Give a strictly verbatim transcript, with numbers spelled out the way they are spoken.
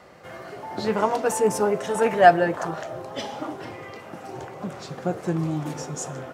J'ai vraiment passé une soirée très agréable avec toi. J'ai pas tellement envie que ça s'arrête.